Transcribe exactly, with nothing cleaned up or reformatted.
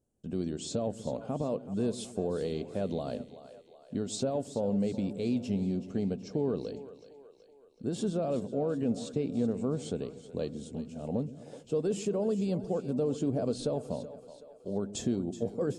to do with your cell phone. How about this for a headline? Your cell phone may be aging you prematurely. This is out of Oregon State University, ladies and gentlemen. So this should only be important to those who have a cell phone, or two, or